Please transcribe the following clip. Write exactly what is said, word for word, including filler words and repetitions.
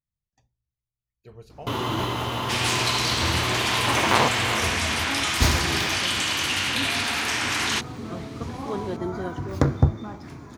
There was also... 커피 냄새가 좋아. 맞아.